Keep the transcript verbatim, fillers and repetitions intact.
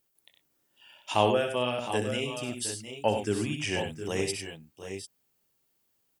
However, the natives of the region placed